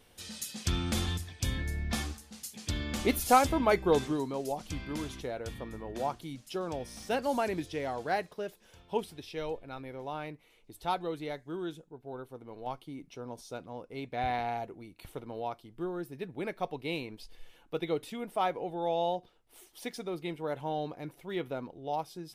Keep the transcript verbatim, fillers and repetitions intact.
It's time for Microbrew, Milwaukee Brewers Chatter from the Milwaukee Journal Sentinel. My name is J R Radcliffe, host of the show, and on the other line is Todd Rosiak, Brewers reporter for the Milwaukee Journal Sentinel. A bad week for the Milwaukee Brewers. They did win a couple games, but they go two and five overall. Six of those games were at home, and three of them losses